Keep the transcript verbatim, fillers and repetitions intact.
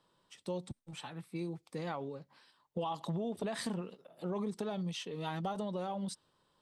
تشيتات ومش عارف ايه وبتاع و... وعاقبوه في الاخر. الراجل طلع مش يعني بعد ما ضيعوا